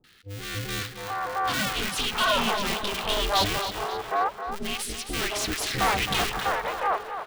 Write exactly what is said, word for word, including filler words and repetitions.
This voice was heard again.